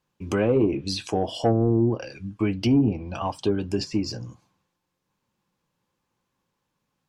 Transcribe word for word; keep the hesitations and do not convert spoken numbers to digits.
Braves for Hall Breedene after the season.